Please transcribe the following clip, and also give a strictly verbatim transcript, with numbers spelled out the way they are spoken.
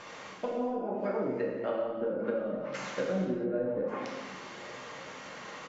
what what what what what is that uh the the that time you realise that